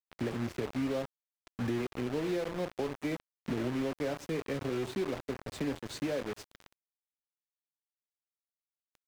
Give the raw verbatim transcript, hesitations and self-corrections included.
la iniciativa del gobierno, porque lo único que hace es reducir las prestaciones sociales